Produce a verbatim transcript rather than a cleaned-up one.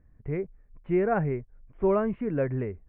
इथे चेरा हे चोळांशी लढले.